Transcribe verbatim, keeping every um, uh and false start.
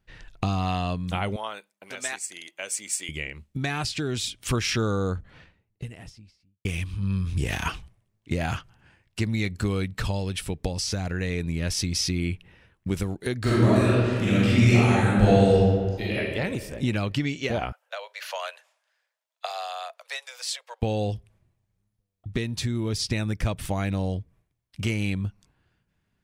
Um, I want an S E C Ma- S E C game. Masters for sure. An S E C game. Mm, yeah. Yeah. Give me a good college football Saturday in the S E C with a, a good, you know, give me the Iron Bowl. Yeah, anything. You know, give me, yeah, yeah. That would be fun. Uh, I've been to the Super Bowl, been to a Stanley Cup final game.